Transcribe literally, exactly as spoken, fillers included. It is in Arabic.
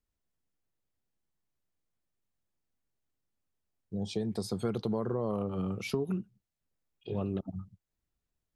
ماشي، انت سافرت بره شغل ولا؟